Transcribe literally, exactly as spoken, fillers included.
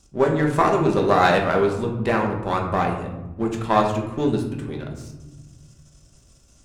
When your father was alive, I was looked down upon by him, which caused a coolness between us.